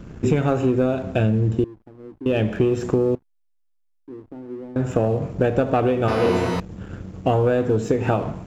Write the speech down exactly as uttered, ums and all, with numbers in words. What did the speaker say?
teaching house leader and the community and preschool for better public knowledge on where to seek help.